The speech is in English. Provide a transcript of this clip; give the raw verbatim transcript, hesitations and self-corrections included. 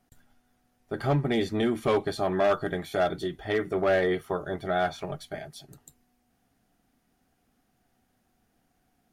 The company's new focus on marketing strategy paved the way for international expansion.